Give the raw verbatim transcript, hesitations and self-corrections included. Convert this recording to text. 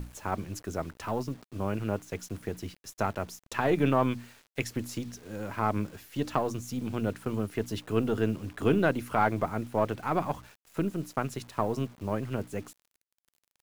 Es haben insgesamt eintausendneunhundertsechsundvierzig Startups teilgenommen. Explizit äh, haben viertausendsiebenhundertfünfundvierzig Gründerinnen und Gründer die Fragen beantwortet, aber auch fünfundzwanzigtausendneunhundertsechs